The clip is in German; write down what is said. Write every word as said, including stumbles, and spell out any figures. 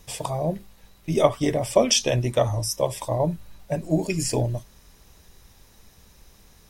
Hausdorff-Raum, wie auch jeder vollständige Hausdorff-Raum, ein Urison-Raum.